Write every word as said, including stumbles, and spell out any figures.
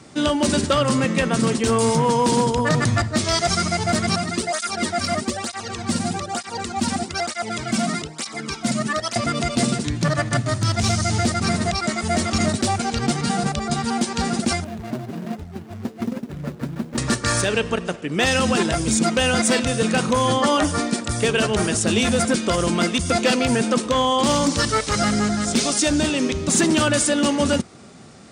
El lomo del toro me queda no yo. Se abre puertas primero, vuela mi sombrero al salir del cajón. Qué bravo me ha salido este toro maldito que a mí me tocó. Sigo siendo el invicto, señores, el lomo del